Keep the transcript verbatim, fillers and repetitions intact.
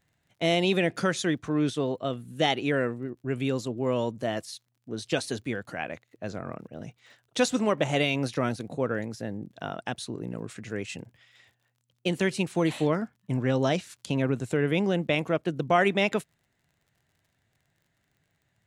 And even a cursory perusal of that era re- reveals a world that was just as bureaucratic as our own, really. Just with more beheadings, drawings, and quarterings, and uh, absolutely no refrigeration. In thirteen forty-four, in real life, King Edward the Third of England bankrupted the Barty Bank of